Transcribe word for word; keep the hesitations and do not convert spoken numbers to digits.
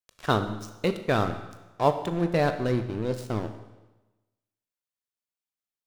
Comes, it goes, often without leaving a sign.